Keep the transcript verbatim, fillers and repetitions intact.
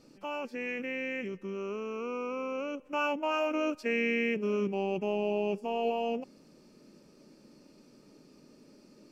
走りゆくラマルチームの銅像